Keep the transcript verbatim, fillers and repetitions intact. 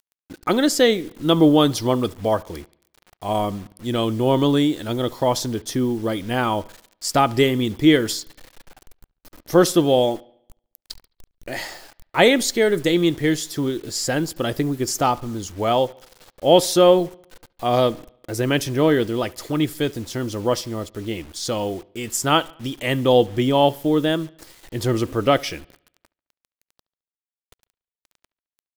I'm going to say number one's run with Barkley. Um, you know, normally, and I'm going to cross into two right now, stop Dameon Pierce. First of all, I am scared of Dameon Pierce to a sense, but I think we could stop him as well. Also, uh, as I mentioned earlier, they're like twenty-fifth in terms of rushing yards per game. So it's not the end-all, be-all for them in terms of production.